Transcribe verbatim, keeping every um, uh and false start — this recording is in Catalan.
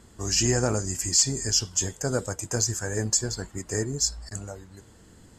La topologia de l'edifici és objecte de petites diferències de criteris en la bibliografia.